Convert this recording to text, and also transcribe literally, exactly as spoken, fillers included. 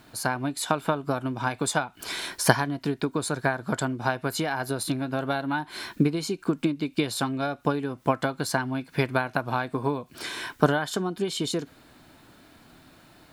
सामूहिक छलफल गर्नुभएको छ। शाह नेतृत्वको सरकार गठन भएपछि आज सिंहदरबारमा विदेशी कूटनीतिज्ञसँग पहिलो पटक सामूहिक भेटवार्ता भएको हो। परराष्ट्र मन्त्री शिशिर